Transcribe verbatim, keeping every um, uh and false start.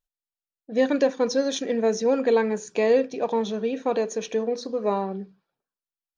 Während der französischen Invasion gelang es Sckell, die Orangerie vor der Zerstörung zu bewahren.